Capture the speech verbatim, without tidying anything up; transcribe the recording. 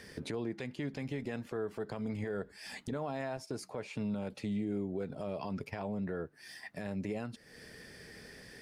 Julie, thank you. Thank you again for, for coming here. You know, I asked this question uh, to you when, uh, on the calendar, and the answer